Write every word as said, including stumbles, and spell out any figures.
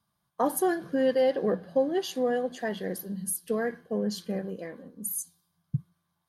Also included were Polish royal treasures and historic Polish family heirlooms.